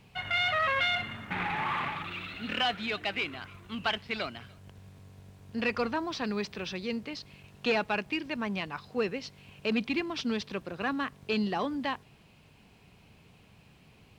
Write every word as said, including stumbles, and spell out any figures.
Radio Cadena, Barcelona. Recordamos a nuestros oyentes que a partir de mañana jueves emitiremos nuestro programa en la onda